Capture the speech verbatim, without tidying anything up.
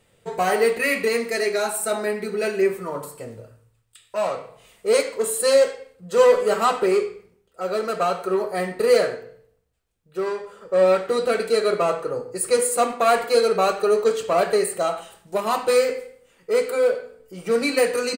bilaterally drain करेगा submandibular lymph nodes के अंदर, और एक उससे जो यहाँ पे अगर मैं बात करूं एंट्रियर जो टू थर्ड की अगर बात करूं, इसके सम पार्ट की अगर बात करूं, कुछ पार्ट है इसका, वहां पे एक यूनिलेटरली